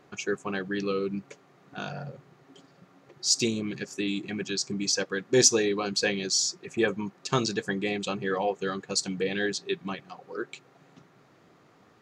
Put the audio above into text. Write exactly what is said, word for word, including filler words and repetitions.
Not sure if when I reload uh, Steam, if the images can be separate. Basically, what I'm saying is, if you have tons of different games on here, all of their own custom banners, it might not work.